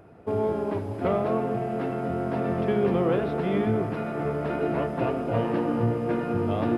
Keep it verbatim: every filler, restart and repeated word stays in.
Come to my rescue.